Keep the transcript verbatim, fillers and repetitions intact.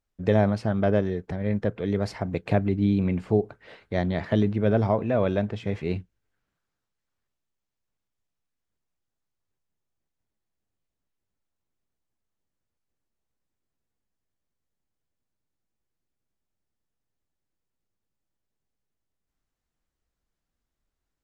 اديلها مثلا بدل التمرين اللي انت بتقول لي بسحب بالكابل دي من فوق، يعني اخلي دي بدلها عقلة، ولا انت شايف ايه؟